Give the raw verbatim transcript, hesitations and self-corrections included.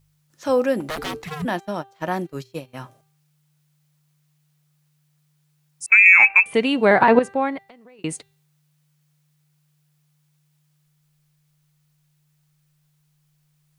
서울은 내가 태어나서 자란 도시예요. City where I was born and raised.